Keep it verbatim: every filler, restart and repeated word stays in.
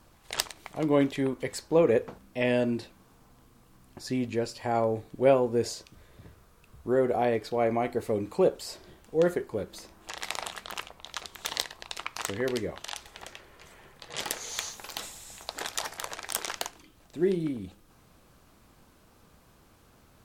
I'm going to explode it and see just how well this Rode I X Y microphone clips, or if it clips. So here we go. Three.